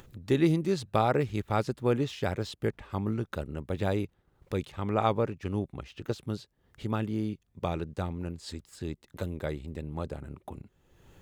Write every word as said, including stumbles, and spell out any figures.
دِلہِ ہٕنٛدِس بھارٕ حِفاظت وٲلِس شہرس پیٚٹھ حملہٕ کرنہٕ بجایہ پٔکۍ حملہٕ آور جنوب مشرقس منٛز ہمالیٲیی بالہٕ دامنن سۭتۍ سۭتۍ گنگایہ ہٕنٛدٮ۪ن مٲدانن کُن۔